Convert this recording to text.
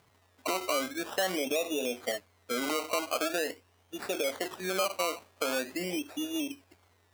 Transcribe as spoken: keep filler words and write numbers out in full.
چون از دوستم مداد گرفتم. بهو گفتم خوبه. هیچ داخل چیزی نخواست. فرازی چیزی.